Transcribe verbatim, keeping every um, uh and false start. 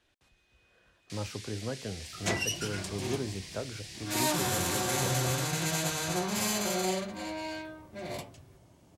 Нашу признательность мне хотелось бы выразить также и группе.